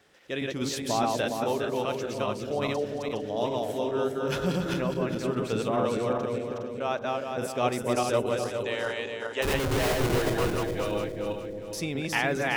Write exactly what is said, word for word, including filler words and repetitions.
You gotta get to a spot that floater touches on point, the long floater, you know, going sort of bizarre shot out, and Scotty busts out with there, get in there where you're going to go. Seems as